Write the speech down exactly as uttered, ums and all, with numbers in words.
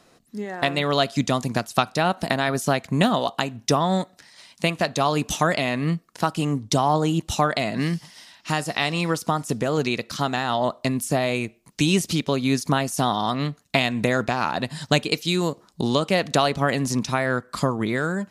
Yeah. And they were like, you don't think that's fucked up? And I was like, no, I don't think that Dolly Parton, fucking Dolly Parton, has any responsibility to come out and say, these people used my song and they're bad. Like, if you look at Dolly Parton's entire career,